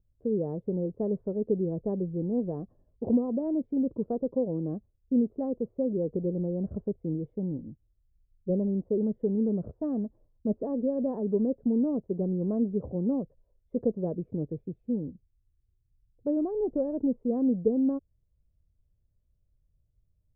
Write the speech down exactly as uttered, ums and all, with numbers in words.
פריה שנאלצה לפרק את דירתה בז'נבה, וכמו הרבה אנשים בתקופת הקורונה, היא ניצלה את הסגר כדי למיין חפצים ישנים. בין הממצאים השונים במחסן, מצאה גרדה אלבומי תמונות וגם יומן זיכרונות שכתבה בשנות ה-שישים. ביומן מתוארת נסיעה מדנמרק